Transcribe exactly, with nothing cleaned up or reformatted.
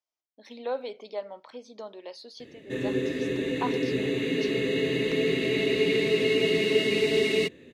Rylov est également président de la Société des artistes archéologiques.